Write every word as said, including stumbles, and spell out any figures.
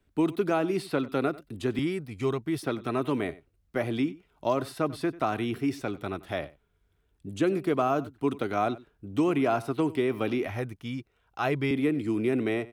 پرتگالی سلطنت جدید یورپی سلطنتوں میں پہلی اور سب سے تاریخی سلطنت ہے جنگ کے بعد پرتگال دو ریاستوں کے ولی عہد کی آئیبیرین یونین میں